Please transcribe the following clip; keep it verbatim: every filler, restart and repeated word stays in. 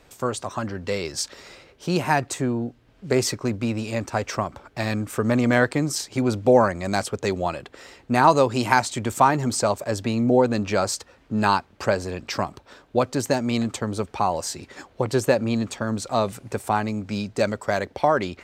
first one hundred days. He had to basically be the anti-Trump, and for many Americans, he was boring, and that's what they wanted. Now, though, he has to define himself as being more than just not President Trump. What does that mean in terms of policy? What does that mean in terms of defining the Democratic Party?